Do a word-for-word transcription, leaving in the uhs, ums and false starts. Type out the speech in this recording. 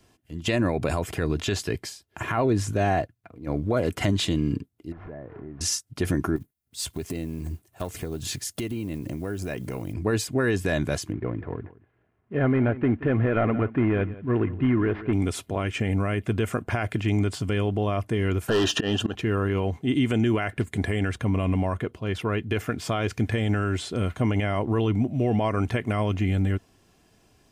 in general, but healthcare logistics. How is that, you know, what attention is that is different groups within healthcare logistics getting, and, and where's that going? Where's, where is that investment going toward? Yeah, I mean, I think Tim hit on it with the uh, really de-risking the supply chain, right? The different packaging that's available out there, the phase change material, even new active containers coming on the marketplace, right? Different size containers uh, coming out, really m- more modern technology in there.